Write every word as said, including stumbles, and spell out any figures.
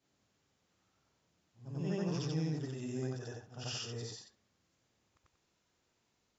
Мы не будем ингредиенты на шесть.